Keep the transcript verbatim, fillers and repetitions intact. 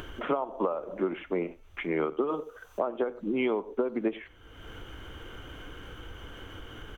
Trump'la görüşmeyi düşünüyordu. Ancak New York'ta Birleşmiş